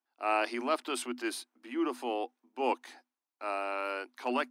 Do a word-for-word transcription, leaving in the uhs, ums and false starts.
Uh, he left us with this beautiful book, uh, collect.